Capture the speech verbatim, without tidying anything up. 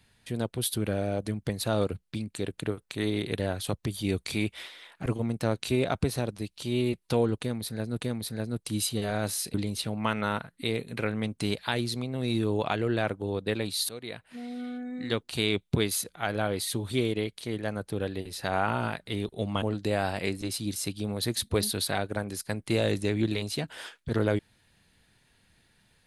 y una postura de un pensador, Pinker creo que era su apellido, que argumentaba que a pesar de que todo lo que vemos en las, no- que vemos en las noticias, violencia humana, eh, realmente ha disminuido a lo largo de la historia, Mm, lo que pues a la vez sugiere que la naturaleza eh, humana moldeada, es decir, seguimos expuestos a grandes cantidades de violencia, pero la